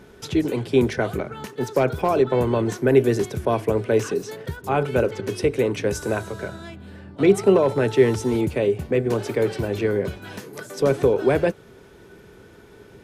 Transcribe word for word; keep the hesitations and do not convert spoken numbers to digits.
Student and keen traveller, inspired partly by my mum's many visits to far-flung places, I've developed a particular interest in Africa. Meeting a lot of Nigerians in the U K made me want to go to Nigeria. So I thought, where better